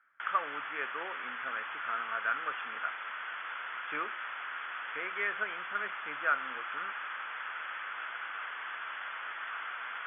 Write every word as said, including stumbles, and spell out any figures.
오지에도 인터넷이 가능하다는 것입니다. 즉, 세계에서 인터넷이 되지 않는 곳은